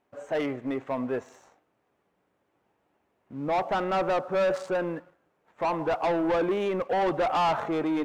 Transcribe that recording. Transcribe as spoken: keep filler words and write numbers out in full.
saved me from this. Not another person from the awwaleen or the akhirin